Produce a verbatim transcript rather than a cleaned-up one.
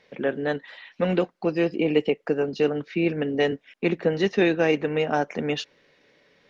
ming dokuz ýüz elli sekizinji ýylyň filminden Ilkinji söýgü aýdymy adly meşhur